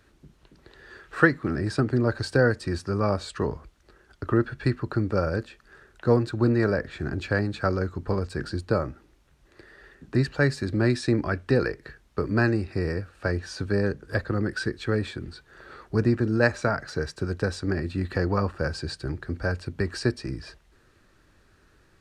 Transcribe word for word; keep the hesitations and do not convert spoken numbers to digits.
Frequently, something like austerity is the last straw. A group of people converge, go on to win the election and change how local politics is done. These places may seem idyllic, but many here face severe economic situations, with even less access to the decimated U K welfare system compared to big cities.